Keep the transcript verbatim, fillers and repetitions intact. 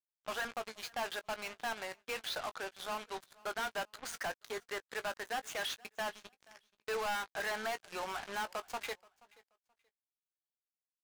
Możemy powiedzieć tak, że pamiętamy pierwszy okres rządów Donalda Tuska, kiedy prywatyzacja szpitali była remedium na to, co się